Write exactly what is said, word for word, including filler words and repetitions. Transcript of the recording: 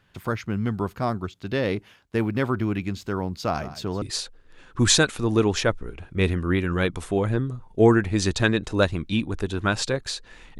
a freshman member of Congress today, they would never do it against their own side. So let's... who sent for the little shepherd, made him read and write before him, ordered his attendant to let him eat with the domestics,